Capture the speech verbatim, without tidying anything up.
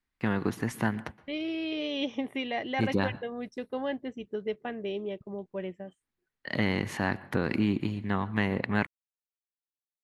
que me gustes tanto. Sí, sí, la, la Y ya, recuerdo mucho como antecitos de pandemia, como por esas. exacto, y, y no, me, me